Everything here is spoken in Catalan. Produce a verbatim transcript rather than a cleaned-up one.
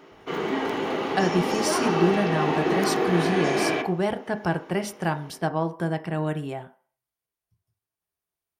Edifici d'una nau de tres crugies coberta per tres trams de volta de creueria.